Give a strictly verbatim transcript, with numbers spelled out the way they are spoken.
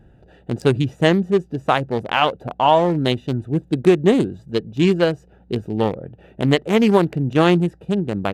And so he sends his disciples out to all nations with the good news that Jesus is Lord, and that anyone can join his kingdom by